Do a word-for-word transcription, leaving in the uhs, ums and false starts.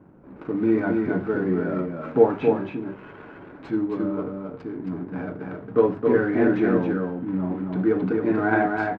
For me, I feel very uh, fortunate to uh, to, you know, to have, to have both Gary and Gerald, you know, to be able to interact